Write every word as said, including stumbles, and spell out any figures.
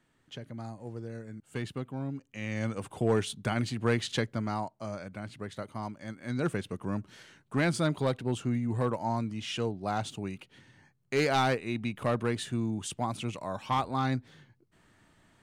Check them out over there in Facebook room. And, of course, Dynasty Breaks. Check them out uh, at dynasty breaks dot com and, and their Facebook room. Grand Slam Collectibles, who you heard on the show last week. A I A B Card Breaks, who sponsors our hotline.